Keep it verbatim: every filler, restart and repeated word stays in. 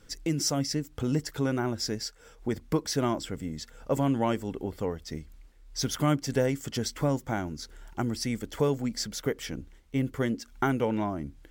incisive political analysis with books and arts reviews of unrivalled authority. Subscribe today for just twelve pounds and receive a twelve-week subscription in print and online.